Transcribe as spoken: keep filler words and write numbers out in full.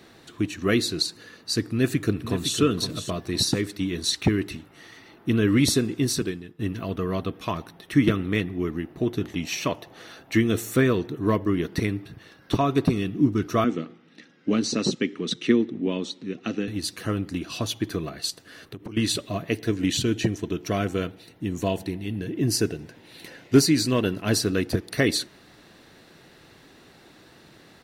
which raises significant concerns about their safety and security. In a recent incident in Eldorado Park, two young men were reportedly shot during a failed robbery attempt targeting an Uber driver. One suspect was killed whilst the other is currently hospitalized. The police are actively searching for the driver involved in, in the incident. This is not an isolated case.